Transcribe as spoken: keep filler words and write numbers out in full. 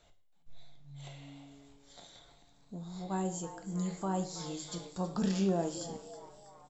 увазик нива ездит по грязи